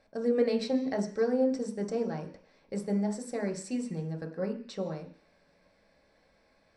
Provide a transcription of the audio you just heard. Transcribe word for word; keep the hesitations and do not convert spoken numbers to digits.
Illumination as brilliant as the daylight is the necessary seasoning of a great joy.